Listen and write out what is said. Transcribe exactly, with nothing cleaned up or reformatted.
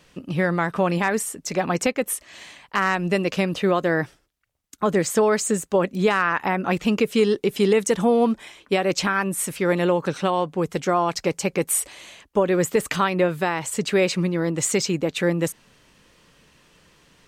here in Marconi House to get my tickets. Um, then they came through other other sources. But yeah, um, I think if you if you lived at home, you had a chance if you're in a local club with the draw to get tickets. But it was this kind of uh, situation when you're in the city that you're in this